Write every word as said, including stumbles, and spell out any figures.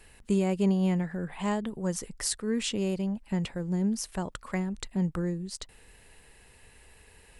The agony in her head was excruciating, and her limbs felt cramped and bruised.